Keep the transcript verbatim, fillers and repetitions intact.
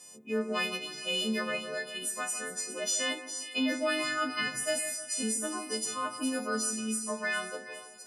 You're going to be paying your regular Case Western tuition, and you're going to have access to some of the top universities around the world.